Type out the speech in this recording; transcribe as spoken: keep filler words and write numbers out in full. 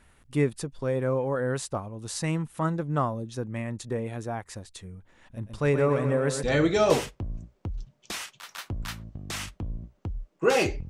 Give to Plato or Aristotle the same fund of knowledge that man today has access to, and, and Plato, Plato and Aristotle... There we go! Great!